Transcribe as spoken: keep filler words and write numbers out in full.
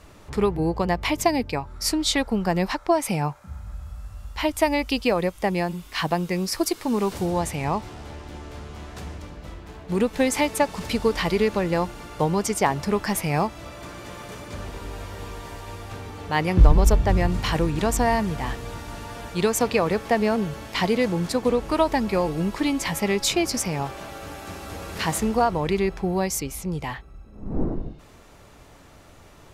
앞으로 모으거나 팔짱을 껴 숨 쉴 공간을 확보하세요. 팔짱을 끼기 어렵다면 가방 등 소지품으로 보호하세요. 무릎을 살짝 굽히고 다리를 벌려 넘어지지 않도록 하세요. 만약 넘어졌다면 바로 일어서야 합니다. 일어서기 어렵다면 다리를 몸쪽으로 끌어당겨 웅크린 자세를 취해주세요. 가슴과 머리를 보호할 수 있습니다.